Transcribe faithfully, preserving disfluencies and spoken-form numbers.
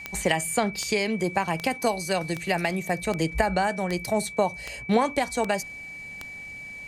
C'est la cinquième. Départ à quatorze heures depuis la manufacture des tabacs dans les transports. Moins de perturbations.